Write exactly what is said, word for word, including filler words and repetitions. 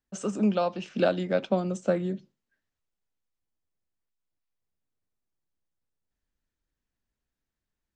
dass es unglaublich viele Alligatoren das da gibt.